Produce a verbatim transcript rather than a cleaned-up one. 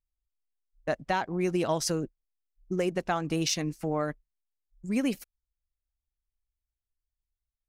that that really also laid the foundation for really